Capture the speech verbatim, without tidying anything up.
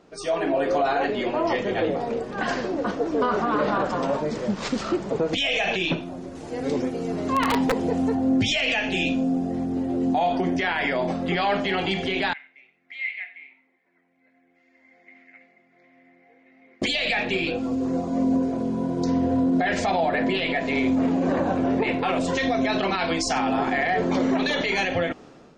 Azione molecolare di omogeni animali. Piegati! Piegati! Oh cucchiaio, ti ordino di piegarti. Piegati! Per favore, piegati. Allora, se c'è qualche altro mago in sala, eh, non deve piegare pure lui.